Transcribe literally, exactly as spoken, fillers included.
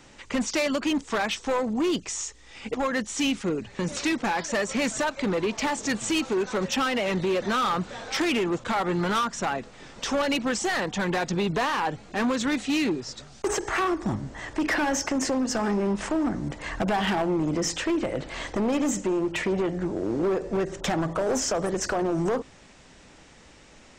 can stay looking fresh for weeks. Imported seafood. And Stupak says his subcommittee tested seafood from China and Vietnam treated with carbon monoxide. twenty percent turned out to be bad and was refused. It's a problem because consumers aren't informed about how meat is treated. The meat is being treated with, with chemicals so that it's going to look